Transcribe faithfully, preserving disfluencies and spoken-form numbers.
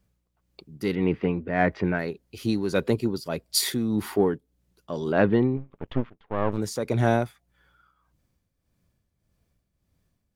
did anything bad tonight. He was, I think he was like two for eleven or two for twelve in the second half.